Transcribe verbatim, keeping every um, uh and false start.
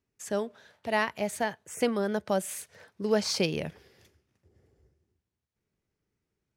São para essa semana pós lua cheia.